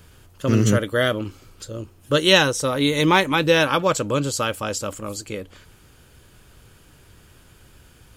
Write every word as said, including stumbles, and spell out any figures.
coming mm-hmm. to try to grab them. So, but yeah, so and my my dad, I watched a bunch of sci-fi stuff when I was a kid.